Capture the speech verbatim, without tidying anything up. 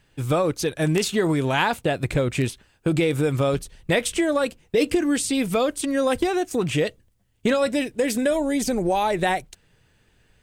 votes. And, and this year we laughed at the coaches who gave them votes. Next year, like, they could receive votes, and you're like, yeah, that's legit. You know, like, there, there's no reason why that